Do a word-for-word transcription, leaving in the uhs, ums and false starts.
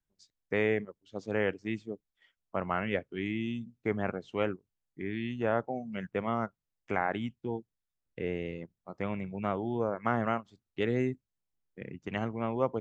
Te- me puse a hacer ejercicio. Bueno, hermano, ya estoy que me resuelvo. Y ya con el tema clarito, eh, no tengo ninguna duda. Además, hermano, si quieres eh, y tienes alguna duda, pues